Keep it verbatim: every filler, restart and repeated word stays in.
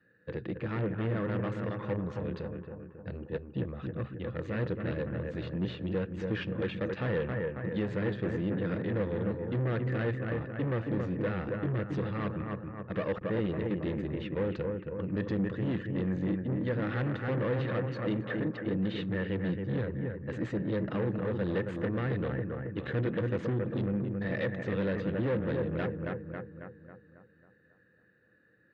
Egal wer oder was auch kommen sollte, dann wird die Macht auf ihrer Seite bleiben und sich nicht wieder zwischen euch verteilen. Und ihr seid für sie in ihrer Erinnerung immer greifbar, immer für sie da, immer zu haben. Aber auch derjenige, den sie nicht wollte. Und mit dem Brief, den sie in ihrer Hand von euch hat, den könnt ihr nicht mehr revidieren. Es ist in ihren Augen eure letzte Meinung. Ihr könntet noch versuchen, ihn per App zu relativieren, weil ihr